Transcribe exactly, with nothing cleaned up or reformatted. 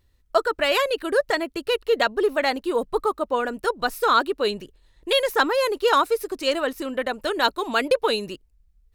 ఒక ప్రయాణీకుడు తన టికెట్కి డబ్బులివ్వడానికి ఒప్పుకోకపోవడంతో బస్సు ఆగిపోయింది, నేను సమయానికి ఆఫీసుకు చేరవలసి ఉండటంతో నాకు మండిపోయింది.